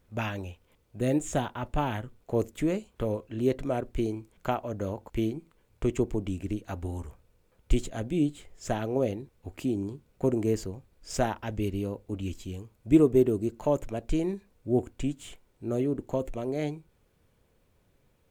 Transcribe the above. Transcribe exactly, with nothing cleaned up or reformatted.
bang'e. Then sa apar koth chwe to liet mar piny ka odok piny to chopo digri aboro. Tich abich sa ang'wen okinyi kod ngeso sa abiriyo odiechieng' biro bedo gi koth matin. Wuok tich noyud koth mang'eny.